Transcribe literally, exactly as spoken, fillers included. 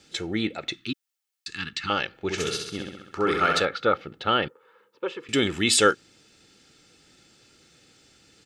to read up to eight at a time, which was, you know, pretty high-tech stuff for the time, especially if you're doing research.